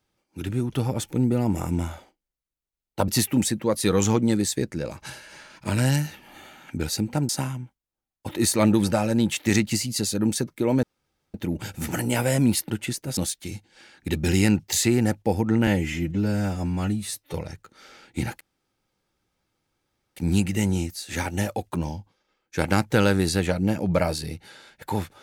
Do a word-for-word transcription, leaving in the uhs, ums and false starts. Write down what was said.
Kdyby u toho aspoň byla máma. Tancistům situaci rozhodně vysvětlila. Ale byl jsem tam sám. Od Islandu vzdálený čtyři tisíce sedm set kilometrů v mrňavé místnočistnosti, kde byly jen tři nepohodlné židle a malý stolek. Jinak nikde nic, žádné okno, žádná televize, žádné obrazy, jako